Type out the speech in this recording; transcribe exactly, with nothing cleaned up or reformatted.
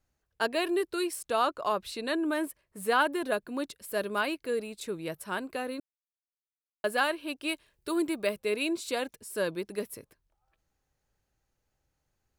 اگر نہٕ تُہۍ سٹاک آپشنَن منٛز زیادٕ رقمٕچ سرمایہِ کٲری چھِو یژھان کٔرٕنۍ، بازار ہٮ۪کہِ تُہنٛدِ بہتریین شرط ثٲبت گٔژھتھ۔